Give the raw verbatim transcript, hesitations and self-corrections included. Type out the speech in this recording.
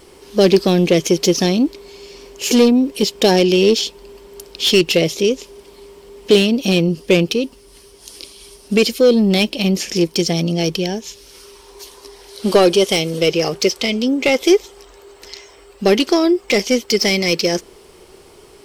bodycon dresses design, slim stylish sheet dresses, plain and printed, beautiful neck and sleeve designing ideas, gorgeous and very outstanding dresses, bodycon dresses design ideas.